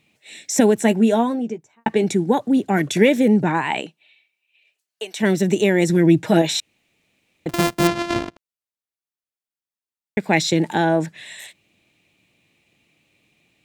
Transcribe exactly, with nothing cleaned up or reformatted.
So it's like we all need to tap into what we are driven by in terms of the areas where we push. The question of